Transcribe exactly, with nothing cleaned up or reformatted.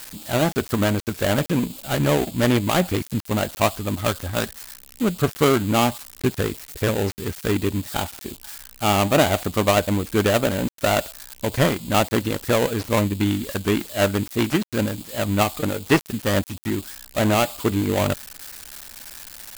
And that's a tremendous advantage. And I know many of my patients, when I talk to them heart to heart, would prefer not to take pills if they didn't have to. Uh, but I have to provide them with good evidence that, okay, not taking a pill is going to be advantageous, and I'm not going to disadvantage you by not putting you on it.